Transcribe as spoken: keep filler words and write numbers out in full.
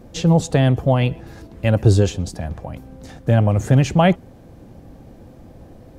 standpoint and a position standpoint. Then I'm going to finish my